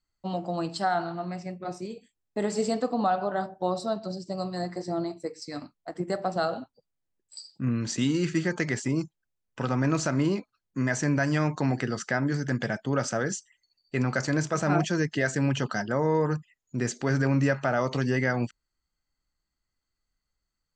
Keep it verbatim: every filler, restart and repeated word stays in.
como, como hinchada, ¿no? No me siento así, pero sí siento como algo rasposo, entonces tengo miedo de que sea una infección. ¿A ti te ha pasado? Mm, sí, fíjate que sí. Por lo menos a mí me hacen daño como que los cambios de temperatura, ¿sabes? En ocasiones pasa Ajá. mucho de que hace mucho calor, después de un día para otro llega un